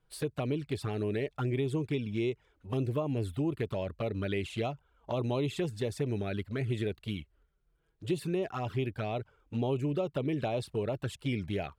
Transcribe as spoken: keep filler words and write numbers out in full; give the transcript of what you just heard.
سے تمل کسانوں نے انگریزوں کے لیے بندھوا مزدور کے طور پر ملائیشیا اور ماریشس جیسے ممالک میں ہجرت کی، جس نے آخر کار موجودہ تمل ڈایاسپورا تشکیل دیا۔